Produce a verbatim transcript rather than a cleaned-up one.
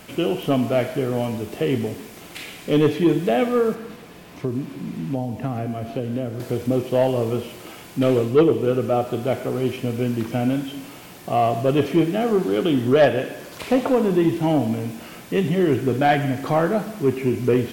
Still some back there on the table. And if you've never, for a long time, I say never, because most all of us know a little bit about the Declaration of Independence, uh, but if you've never really read it, take one of these home. And in here is the Magna Carta, which was based